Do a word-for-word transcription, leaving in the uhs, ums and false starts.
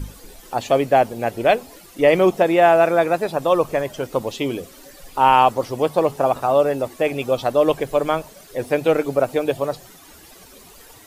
a su hábitat natural. Y ahí me gustaría darle las gracias a todos los que han hecho esto posible. A, por supuesto, a los trabajadores, los técnicos, a todos los que forman el Centro de Recuperación de Faunas